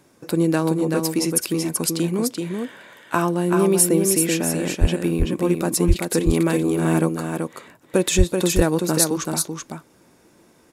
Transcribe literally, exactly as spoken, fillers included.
To nedalo vôbec fyzicky nejako stihnúť. Ale nemyslím si, že, že by boli pacienti, ktorí nemajú nárok, pretože to je zdravotná služba.